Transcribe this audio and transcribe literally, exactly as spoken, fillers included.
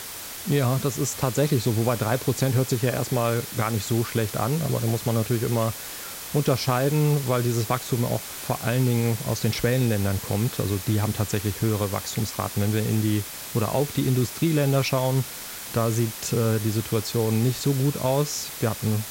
Ja, das ist tatsächlich so. Wobei drei Prozent hört sich ja erstmal gar nicht so schlecht an. Aber da muss man natürlich immer unterscheiden, weil dieses Wachstum auch vor allen Dingen aus den Schwellenländern kommt. Also die haben tatsächlich höhere Wachstumsraten. Wenn wir in die oder auf die Industrieländer schauen, da sieht äh, die Situation nicht so gut aus. Wir hatten